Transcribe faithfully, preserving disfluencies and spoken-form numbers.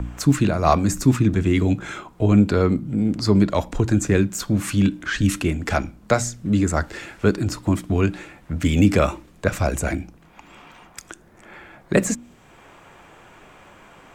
zu viel Alarm ist, zu viel Bewegung und ähm, somit auch potenziell zu viel schiefgehen kann. Das, wie gesagt, wird in Zukunft wohl weniger der Fall sein. Letztes